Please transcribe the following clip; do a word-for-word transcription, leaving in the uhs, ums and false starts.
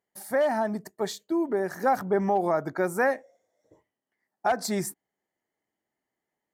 כנפיה נתפשטו בהכרח במורד כזה, עד שהסתכל.